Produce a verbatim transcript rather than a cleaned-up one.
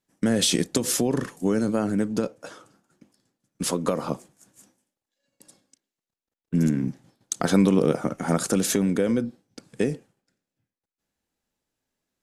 ماشي التوب فور، وهنا بقى هنبدأ نفجرها. مم. عشان دول هنختلف فيهم جامد. ايه؟